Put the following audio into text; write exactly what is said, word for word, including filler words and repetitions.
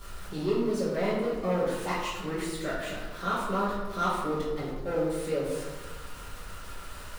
The inn was a rambling old thatched roof structure, half mud, half wood, and all filth.